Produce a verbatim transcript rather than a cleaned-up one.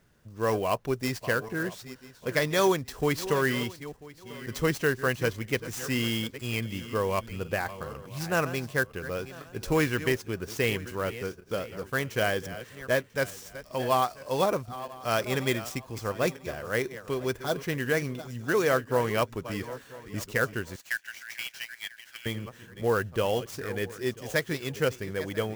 grow up with these characters. Like, I know in Toy Story, the Toy Story franchise, we get to see Andy grow up in the background. He's not a main character. The, the toys are basically the same throughout the, the, the franchise. And that that's a lot. A lot of uh, animated sequels are like that, right? But with How to Train Your Dragon, you really are growing up with these these characters. These characters are changing and becoming more adults, and it's it's actually interesting that we don't